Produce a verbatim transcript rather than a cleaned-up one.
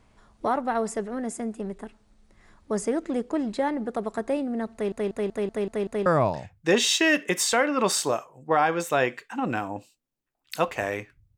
وأربعة وسبعين سنتيمتر، وسيطلي كل جانب بطبقتين من الطين. طيل طيل طيل طيل طيل طيل. Girl. This shit, it started a little slow, where I was like, I don't know, okay,